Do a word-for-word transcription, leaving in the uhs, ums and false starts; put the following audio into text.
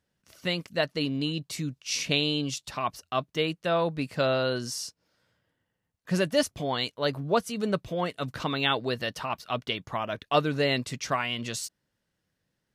think that they need to change Topps Update, though, because because at this point, like, what's even the point of coming out with a Topps Update product other than to try and just